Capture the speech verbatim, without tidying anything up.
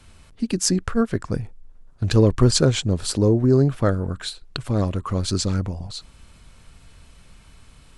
He could see perfectly, until a procession of slow-wheeling fireworks defiled across his eyeballs.